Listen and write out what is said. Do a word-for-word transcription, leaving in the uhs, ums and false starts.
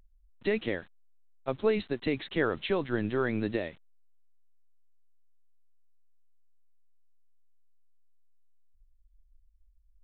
Daycare. A place that takes care of children during the day.